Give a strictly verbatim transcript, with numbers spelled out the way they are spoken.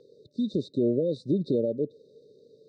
Фактически у вас двигатель работает